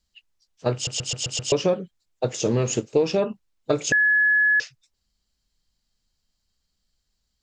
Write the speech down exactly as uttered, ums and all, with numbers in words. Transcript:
ألف وتسعمية وستاشر، ألف وتسعمية وستاشر، ألف وتسعمية.